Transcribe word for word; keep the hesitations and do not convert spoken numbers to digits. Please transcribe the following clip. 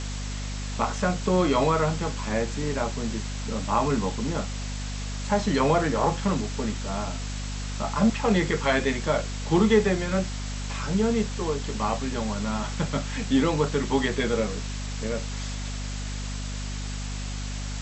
막상 또 영화를 한 편 봐야지라고 이제 마음을 먹으면 사실 영화를 여러 편을 못 보니까 한 편 이렇게 봐야 되니까 고르게 되면은 당연히 또 이렇게 마블 영화나 이런 것들을 보게 되더라고요. 제가